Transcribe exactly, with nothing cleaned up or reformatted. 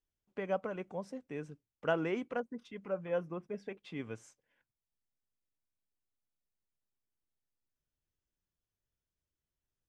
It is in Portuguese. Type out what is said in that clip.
Pegar pra ler com certeza. Pra ler e pra assistir, pra ver as duas perspectivas.